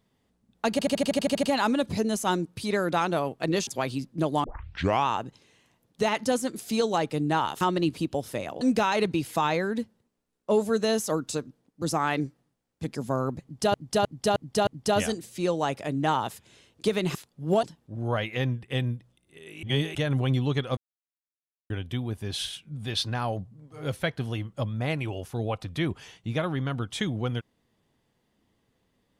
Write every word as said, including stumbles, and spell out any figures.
Again, I'm going to pin this on Peter Arredondo. Initially, why he's no longer job. That doesn't feel like enough. How many people fail? One guy to be fired over this or to resign, pick your verb, do, do, do, do, doesn't yeah. feel like enough, given what. Right, and and again, when you look at other you're going to do with this, this now effectively a manual for what to do, you got to remember too when they're